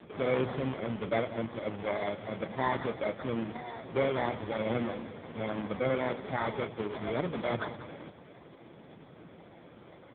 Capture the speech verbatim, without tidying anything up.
exploration and development of the, of the project at the very end. And the very project is the end of the